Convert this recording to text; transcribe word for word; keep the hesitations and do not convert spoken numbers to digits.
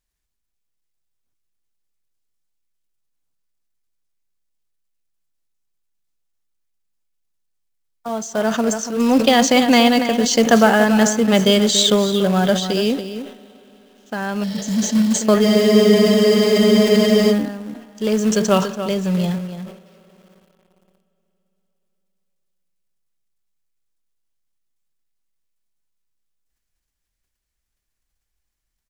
آه الصراحة، بس ممكن عشان إحنا هنا كانت الشتا بقى الناس المدارس، شغل، ما أعرفش إيه، فما بتبقاش الناس فاضية لازم تتراح، لازم يعني.